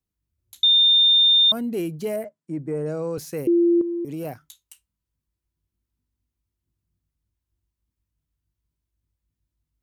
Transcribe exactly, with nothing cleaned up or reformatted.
Monday jẹ́ ìbẹ̀rẹ̀ ọ̀sẹ̀ Nàìjíríà.